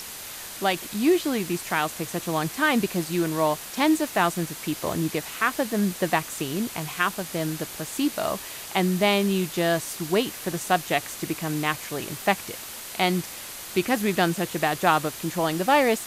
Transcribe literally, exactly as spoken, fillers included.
Like, usually these trials take such a long time because you enroll tens of thousands of people and you give half of them the vaccine and half of them the placebo, and then you just wait for the subjects to become naturally infected. And because we've done such a bad job of controlling the virus,